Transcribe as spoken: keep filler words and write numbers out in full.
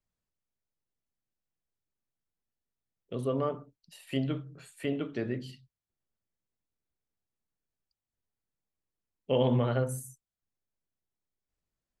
O zaman finduk, finduk dedik. Olmaz.